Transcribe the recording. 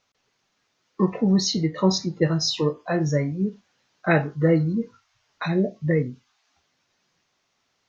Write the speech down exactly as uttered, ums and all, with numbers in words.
On trouve aussi des translittérations Al-Zahir, Ad-Dahir, Al-Dahir.